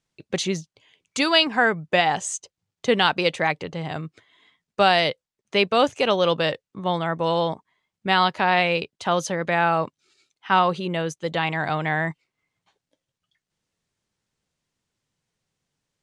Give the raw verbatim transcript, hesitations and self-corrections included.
but she's doing her best to not be attracted to him. But they both get a little bit vulnerable. Malachi tells her about how he knows the diner owner.